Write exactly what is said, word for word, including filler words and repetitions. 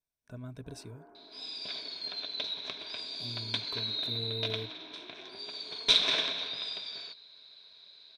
está más depresivo. Y con que